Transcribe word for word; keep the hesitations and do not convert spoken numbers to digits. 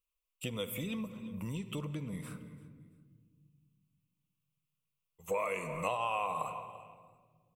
Кінофільм «Дні Турбіних». Война!